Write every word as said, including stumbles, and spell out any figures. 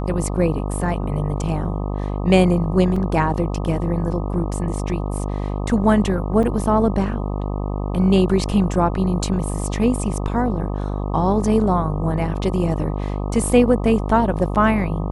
There was great excitement in the town. Men and women gathered together in little groups in the streets to wonder what it was all about. And neighbors came dropping into Missus Tracy's parlor all day long, one after the other, to say what they thought of the firing.